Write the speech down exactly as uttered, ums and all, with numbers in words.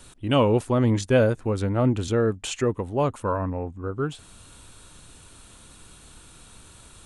You know, Fleming's death was an undeserved stroke of luck for Arnold Rivers.